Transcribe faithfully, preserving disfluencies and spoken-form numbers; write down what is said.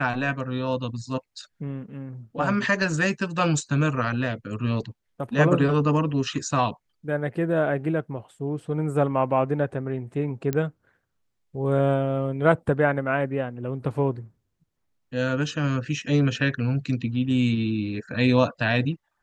بتاع لعب الرياضة بالظبط. م- م. وأهم فاهم. حاجة إزاي تفضل مستمر على لعب الرياضة. طب لعب خلاص، الرياضة ده برضو شيء صعب. ده انا كده اجيلك مخصوص وننزل مع بعضنا تمرينتين كده، ونرتب يعني ميعاد يعني لو انت فاضي. يا باشا مفيش أي مشاكل، ممكن تجيلي في أي وقت عادي.